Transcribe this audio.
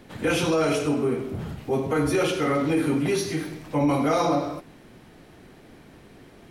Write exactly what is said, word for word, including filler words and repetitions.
Я желаю, чтобы вот поддержка родных и близких помогала